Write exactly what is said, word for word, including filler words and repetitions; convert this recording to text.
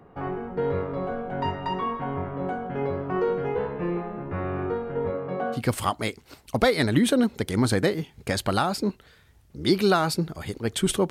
Kigger fremad. Og bag analyserne, der gemmer sig i dag, Kasper Larsen, Mikkel Larsen og Henrik Tustrup.